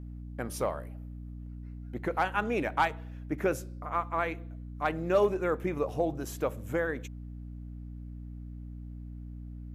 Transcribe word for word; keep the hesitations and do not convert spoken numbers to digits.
am sorry. Because I, I mean it. I because I, I I know that there are people that hold this stuff very